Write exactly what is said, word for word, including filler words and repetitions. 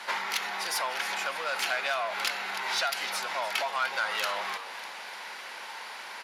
是从全部的材料下去之后，包含奶油。